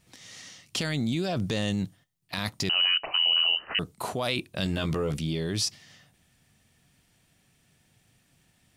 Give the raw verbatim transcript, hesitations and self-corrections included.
Karen, you have been active for quite a number of years.